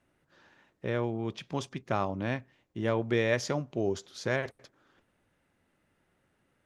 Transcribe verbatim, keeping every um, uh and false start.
é o tipo um hospital, né? E a U B S é um posto, certo?